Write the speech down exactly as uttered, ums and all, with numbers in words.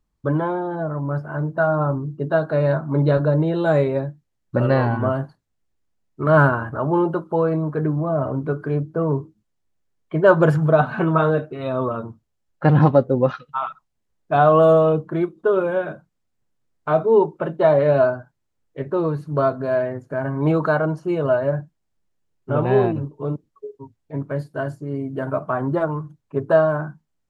Benar, Mas Antam. Kita kayak menjaga nilai ya. Kalau Benar. emas. Nah, namun untuk poin kedua, untuk kripto, kita berseberangan banget ya, Bang. Kenapa tuh, Bang? Ah, Kalau kripto ya, aku percaya itu sebagai sekarang new currency lah ya. Namun Benar. untuk investasi jangka panjang, kita